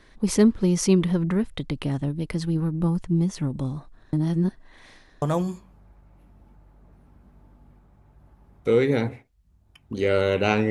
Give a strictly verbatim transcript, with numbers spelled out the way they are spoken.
We simply seemed to have drifted together because we were both miserable. And then... Còn ông? Tới hả? Giờ đang